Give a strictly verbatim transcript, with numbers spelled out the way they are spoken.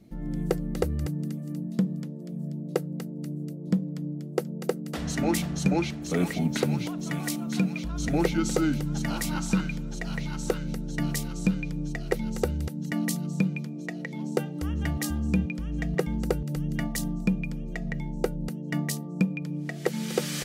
Smush, smush, smush, smush, smush, smush your seed.